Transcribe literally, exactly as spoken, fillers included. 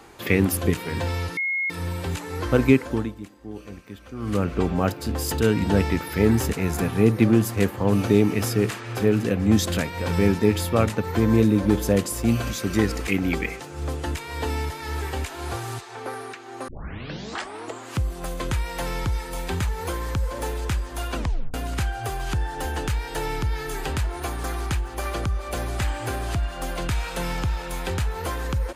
fans they felt. Forget Cody Gakpo and Cristiano Ronaldo. Manchester United fans as the Red Devils have found themselves a new striker. Well, that's what the Premier League website seemed to suggest anyway.